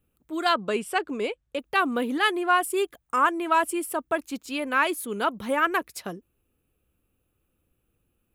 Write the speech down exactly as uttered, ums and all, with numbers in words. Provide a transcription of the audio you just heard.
पूरा बैसक मे एकटा महिला निवासीक आन निवासी सभ पर चिचियेनाइ सुनब भयानक छल।